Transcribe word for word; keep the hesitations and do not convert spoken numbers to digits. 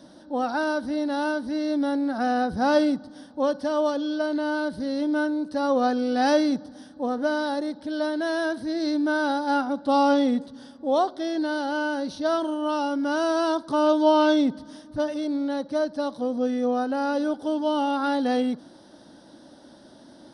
وعافنا فيمن عافيت وتولنا فيمن توليت وبارك لنا فيما أعطيت وقنا شر ما قضيت فإنك تقضي ولا يقضى عليك